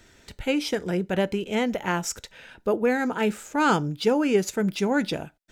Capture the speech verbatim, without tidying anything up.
patiently, but at the end asked, "But where am I from? Joey is from Georgia."